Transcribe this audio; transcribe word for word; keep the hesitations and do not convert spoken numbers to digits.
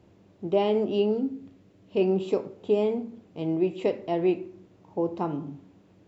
Dan Ying Heng Siok Tian and Richard Eric Holttum